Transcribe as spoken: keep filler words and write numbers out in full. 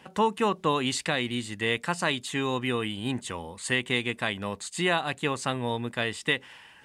東京都医師会理事で葛西中央病院院長、整形外科医の土屋昭夫さんをお迎えして、